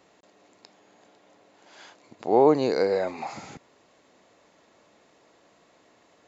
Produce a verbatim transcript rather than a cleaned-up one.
бони м